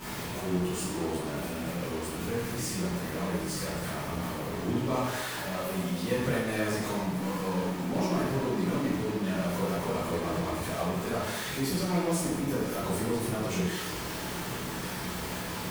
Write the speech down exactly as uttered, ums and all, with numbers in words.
avuto su rôzne, rôzne predpisy, napríklad skrátka hudba, je pre mňa jazykom možno aj podobný, veľmi podobne ako, ako, ako je matematika, ale teda, keď som sa mali vlastne pýtať ako filozof na to, že